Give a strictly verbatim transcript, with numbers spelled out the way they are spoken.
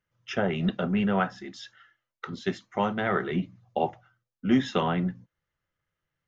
Chain amino acids consist primarily of leucine,